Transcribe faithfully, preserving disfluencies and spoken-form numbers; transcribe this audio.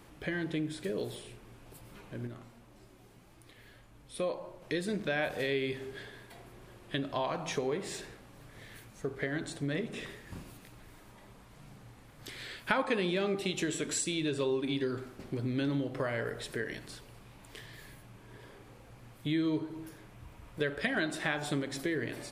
parenting skills. Maybe not. So isn't that a an odd choice for parents to make? How can a young teacher succeed as a leader with minimal prior experience? You, their parents have some experience.